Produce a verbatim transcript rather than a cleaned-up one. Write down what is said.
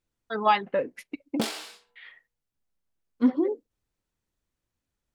Fuego alto. Ujú.